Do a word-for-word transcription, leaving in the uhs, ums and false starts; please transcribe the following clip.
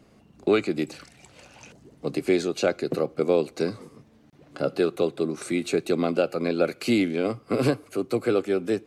Voi che dite? Ho difeso Chuck troppe volte? A te ho tolto l'ufficio e ti ho mandata nell'archivio? Tutto quello che ho detto.